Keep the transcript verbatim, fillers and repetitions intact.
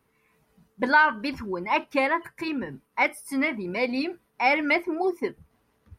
Bla ṛebbi-twen akka ara teqqimem, ad tettnadim alim arma temmutem.